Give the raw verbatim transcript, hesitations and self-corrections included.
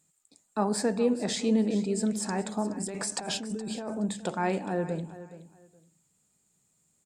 Außerdem erschienen in diesem Zeitraum sechs Taschenbücher und drei Alben.